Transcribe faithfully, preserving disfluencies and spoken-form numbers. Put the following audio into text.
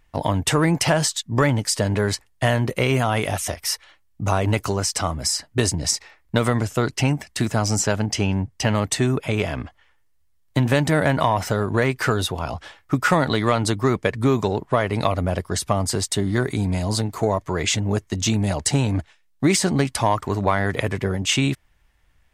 on Turing tests, brain extenders, and A I ethics by Nicholas Thomas, Business, November thirteenth, twenty seventeen, ten oh two a.m. Inventor and author Ray Kurzweil, who currently runs a group at Google writing automatic responses to your emails in cooperation with the Gmail team, recently talked with Wired editor-in-chief